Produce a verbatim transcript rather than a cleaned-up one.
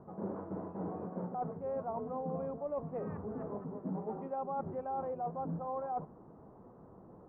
আজকে রামনবমী উপলক্ষে মুর্শিদাবাদ জেলার এই লালবাগ শহরে